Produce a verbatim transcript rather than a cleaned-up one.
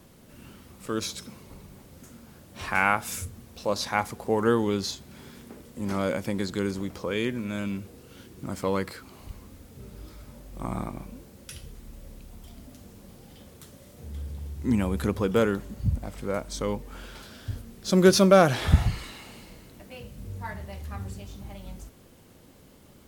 First half plus half a quarter was, you know, I think as good as we played, and then you know, I felt like uh, you know we could have played better after that. So some good, some bad. A big part of the conversation heading into